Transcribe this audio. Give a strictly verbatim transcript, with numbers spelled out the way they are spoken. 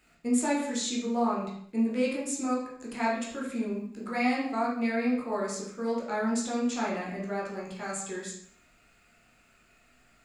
In ciphers she belonged, in the bacon smoke, the cabbage perfume, the grand Wagnerian chorus of hurled ironstone china and rattling casters.